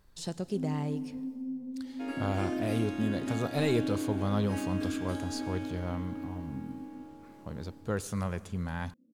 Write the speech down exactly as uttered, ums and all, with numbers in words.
Satok idáig? Eljutni, az elejétől fogva nagyon fontos volt az, hogy, hogy ez a personality match,